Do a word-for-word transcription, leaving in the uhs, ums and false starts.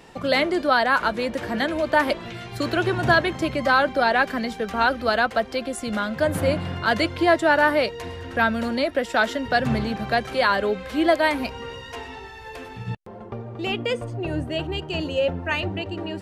बुकलैंड द्वारा अवैध खनन होता है। सूत्रों के मुताबिक ठेकेदार द्वारा खनिज विभाग द्वारा पट्टे के सीमांकन से अधिक किया जा रहा है। ग्रामीणों ने प्रशासन पर मिलीभगत के आरोप भी लगाए हैं। लेटेस्ट न्यूज देखने के लिए प्राइम ब्रेकिंग न्यूज